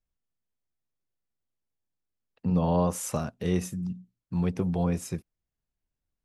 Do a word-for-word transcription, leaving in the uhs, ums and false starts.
Nossa, esse muito bom esse.